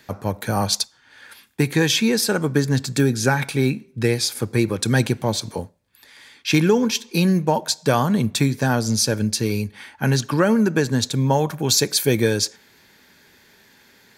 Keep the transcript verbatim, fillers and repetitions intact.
a podcast, because she has set up a business to do exactly this for people, to make it possible. She launched Inbox Done in two thousand seventeen and has grown the business to multiple six figures.